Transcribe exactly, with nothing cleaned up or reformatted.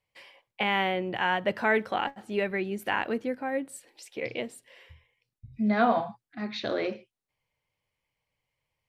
And uh, the card cloth, do you ever use that with your cards? Just curious. No, actually.